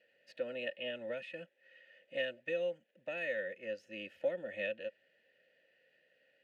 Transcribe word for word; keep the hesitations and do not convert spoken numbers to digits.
Estonia and Russia. And Bill Beyer is the former head of